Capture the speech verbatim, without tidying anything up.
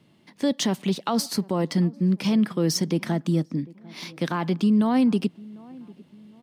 wirtschaftlich auszubeutenden Kenngröße degradierten. Gerade die neuen digitalen